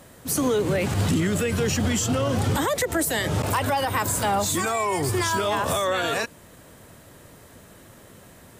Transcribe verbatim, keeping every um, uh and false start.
Absolutely. Do you think there should be snow? one hundred percent. I'd rather have snow. Snow. Snow. Snow. Yeah, All right. Snow.